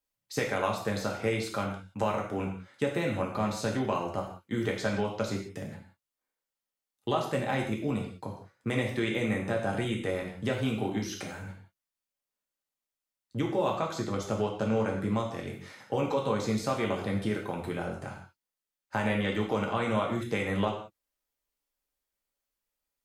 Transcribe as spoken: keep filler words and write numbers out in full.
sekä lastensa Heiskan, Varpun ja Tenhon kanssa Juvalta yhdeksän vuotta sitten. Lasten äiti Unikko menehtyi ennen tätä Riiteen ja Hinku Yskään. Jukoa kaksitoista vuotta nuorempi Mateli on kotoisin Savilahden kirkonkylältä. Hänen ja Jukon ainoa yhteinen lapsi